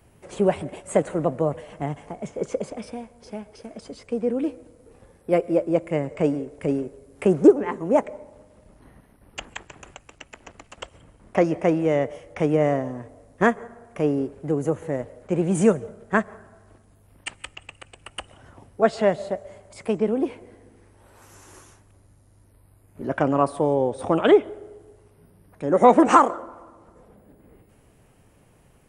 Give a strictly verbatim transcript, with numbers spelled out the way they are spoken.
شي واحد سالت في البابور اش اش اش اش اش اش اش كيديروا ليه ياك كي كي كيديو معاهم ياك كي كي كي ها كيدوزوا في التلفزيون ها واش اش كيديروا ليه الا كان راسو سخون عليه كيلوحوه في البحر